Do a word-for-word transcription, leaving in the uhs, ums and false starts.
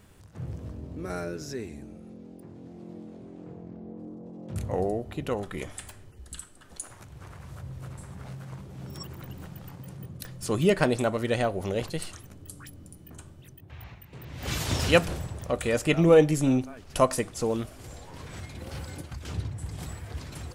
Mal sehen. Okidoki. So, hier kann ich ihn aber wieder herrufen, richtig? Yep. Okay, es geht nur in diesen Toxic-Zonen.